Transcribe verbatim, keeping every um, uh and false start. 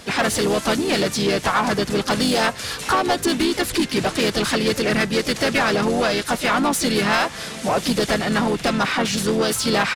الحرس الوطني التي تعهدت بالقضية قامت بتفكيك بقية الخلية الإرهابية التابعة له وإيقاف عناصرها، مؤكدة أنه تم حجز سلاح